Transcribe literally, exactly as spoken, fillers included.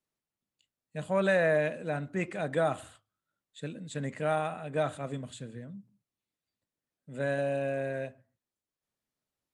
יכול להנפיק אג"ח, של, שנקרא אג"ח אבי מחשבים, ו...